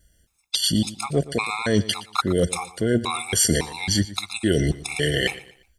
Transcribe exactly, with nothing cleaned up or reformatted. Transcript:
聞いたことない曲は、例えばですね、ミュージックビデオを見て、